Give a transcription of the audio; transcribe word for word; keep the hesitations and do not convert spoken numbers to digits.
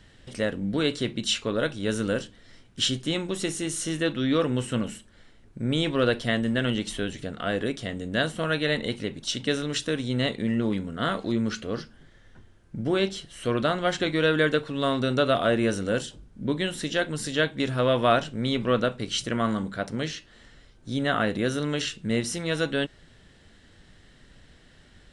Bu eke bitişik olarak yazılır. İşittiğim bu sesi siz de duyuyor musunuz? Mi burada kendinden önceki sözcükten ayrı, kendinden sonra gelen ekle bitişik yazılmıştır. Yine ünlü uyumuna uymuştur. Bu ek sorudan başka görevlerde kullanıldığında da ayrı yazılır. Bugün sıcak mı sıcak bir hava var. Mi burada pekiştirme anlamı katmış. Yine ayrı yazılmış. Mevsim yaza dön